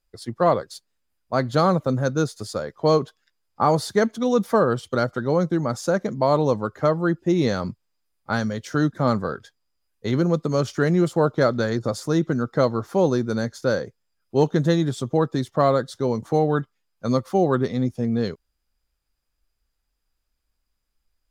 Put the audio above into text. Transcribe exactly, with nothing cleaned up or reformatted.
legacy products. Like Jonathan had this to say, quote, I was skeptical at first, but after going through my second bottle of Recovery P M, I am a true convert. Even with the most strenuous workout days, I sleep and recover fully the next day. We'll continue to support these products going forward and look forward to anything new.